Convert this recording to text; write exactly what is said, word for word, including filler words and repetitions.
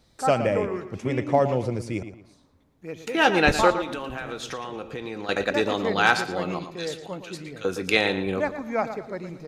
Sunday between the Cardinals and the Seahawks? Yeah, I mean, I certainly don't have a strong opinion like I did on the last one on this one, just because, again, you know,